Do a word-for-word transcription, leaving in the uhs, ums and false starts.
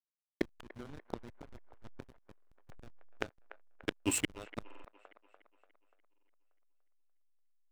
tu ciudad.